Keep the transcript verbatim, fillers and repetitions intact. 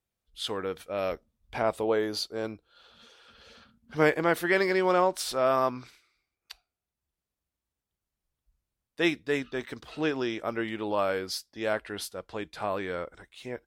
sort of uh, pathways. And am I am I forgetting anyone else? Um, they they they completely underutilized the actress that played Talia, and I can't.